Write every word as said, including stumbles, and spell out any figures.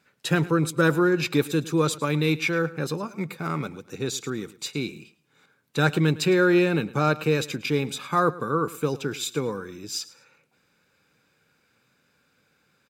Temperance beverage gifted to us by nature has a lot in common with the history of tea. Documentarian and podcaster James Harper filters stories.